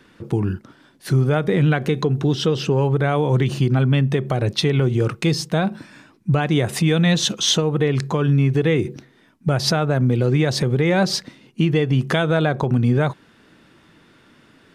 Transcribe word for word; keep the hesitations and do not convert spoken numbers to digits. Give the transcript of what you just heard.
Liverpool, ciudad en la que compuso su obra originalmente para cello y orquesta, Variaciones sobre el Kol Nidre, basada en melodías hebreas y dedicada a la comunidad